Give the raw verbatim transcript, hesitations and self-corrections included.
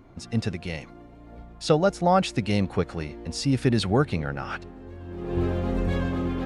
into the game. So let's launch the game quickly and see if it is working or not.